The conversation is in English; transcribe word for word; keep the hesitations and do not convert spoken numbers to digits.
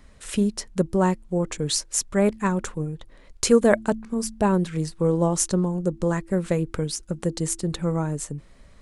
feet the black waters spread outward till their utmost boundaries were lost among the blacker vapors of the distant horizon.